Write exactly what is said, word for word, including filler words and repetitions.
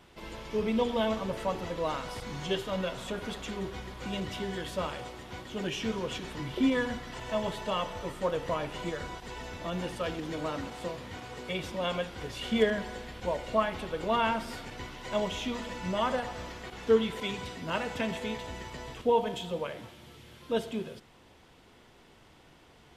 There will be no laminate on the front of the glass, just on the surface to the interior side. So the shooter will shoot from here and will stop before they fire here on this side using the laminate. So ace laminate is here, will apply to the glass and will shoot not at thirty feet, not at ten feet, twelve inches away. Let's do this.